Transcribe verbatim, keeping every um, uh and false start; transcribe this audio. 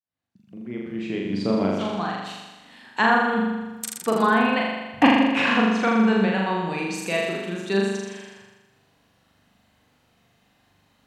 We appreciate you so much. So much. Um, but mine comes from the minimum wage sketch, which was just